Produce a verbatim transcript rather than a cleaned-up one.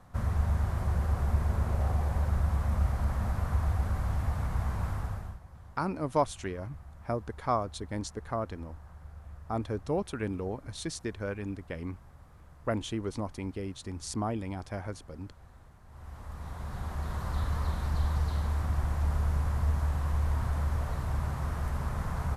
Anne of Austria held the cards against the cardinal, and her daughter-in-law assisted her in the game when she was not engaged in smiling at her husband.